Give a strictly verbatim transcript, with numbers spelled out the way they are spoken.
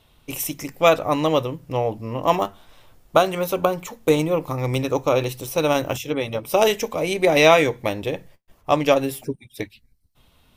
eksiklik var, anlamadım ne olduğunu ama bence mesela ben çok beğeniyorum kanka. Millet o kadar eleştirse de ben aşırı beğeniyorum. Sadece çok iyi bir ayağı yok bence. Ama mücadelesi çok yüksek.